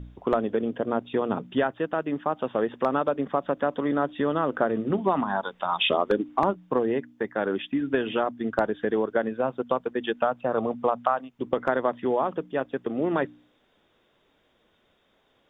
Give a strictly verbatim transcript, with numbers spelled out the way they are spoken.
la nivel internațional. Piațeta din fața sau esplanada din fața Teatrului Național, care nu va mai arăta așa. Avem alt proiect pe care îl știți deja, prin care se reorganizează toată vegetația, rămân platanii, după care va fi o altă piațetă mult mai